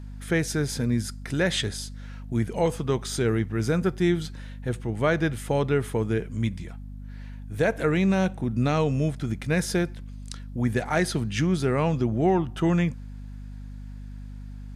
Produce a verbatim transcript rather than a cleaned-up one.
faces and his clashes with Orthodox uh, representatives have provided fodder for the media. That arena could now move to the Knesset, with the eyes of Jews around the world turning